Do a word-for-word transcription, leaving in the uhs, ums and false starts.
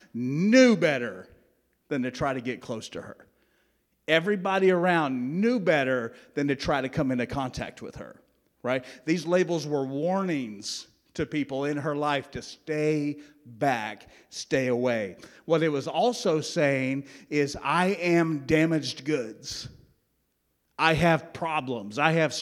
knew better than to try to get close to her. Everybody around knew better than to try to come into contact with her, right? These labels were warnings to people in her life to stay back, stay away. What it was also saying is, I am damaged goods. I have problems. I have